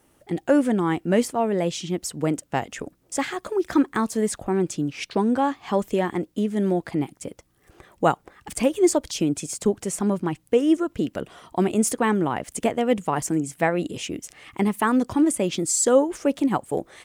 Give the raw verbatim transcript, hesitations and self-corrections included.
And overnight, most of our relationships went virtual. So how can we come out of this quarantine stronger, healthier, and even more connected? Well, I've taken this opportunity to talk to some of my favourite people on my Instagram Live to get their advice on these very issues, and have found the conversation so freaking helpful